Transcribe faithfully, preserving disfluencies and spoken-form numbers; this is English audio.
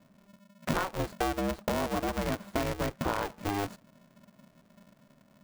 Countless others, or whatever your favorite podcast